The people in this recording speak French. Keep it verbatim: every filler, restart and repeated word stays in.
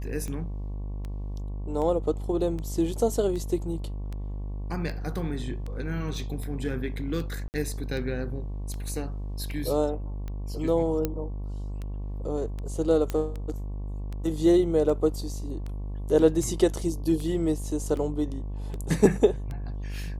S, non? Non, elle a pas de problème, c'est juste un service technique. Ah mais attends, mais je... non, non, j'ai confondu avec l'autre S que t'avais avant. C'est pour ça, excuse. Ouais. Excuse non, ouais, non. Ouais, celle-là, elle a pas... Elle est vieille, mais elle a pas de soucis. Elle a des cicatrices de vie, mais c'est... ça l'embellit.